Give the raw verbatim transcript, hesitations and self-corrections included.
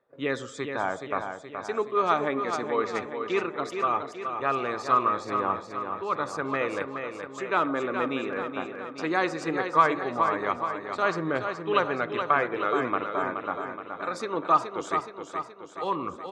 Jeesus sitä, että sinun pyhä henkesi voisi kirkastaa jälleen sanasi ja tuoda se meille sydämellemme niin, että se jäisi sinne kaikumaan ja saisimme tulevinakin päivinä ymmärtää, että Herra, sinun tahtosi on